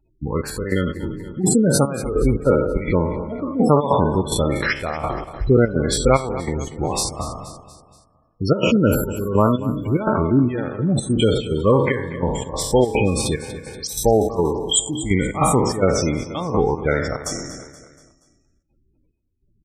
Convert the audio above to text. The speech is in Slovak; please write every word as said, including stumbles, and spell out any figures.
我 experimentujú. Musíme sa najprv vypýtať pri tom, ako samotné dosahuje štát, ktorému je spravodlivosť vlastná. Začneme s pozorovaním, že ako ľudia sme súčasťou veľkého množstva spoločenstiev, spolkov, skupín, asociácií alebo organizácií.